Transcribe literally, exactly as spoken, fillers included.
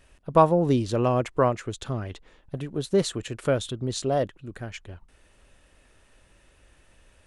Above all these a large branch was tied, and it was this which had first had misled Lukashka.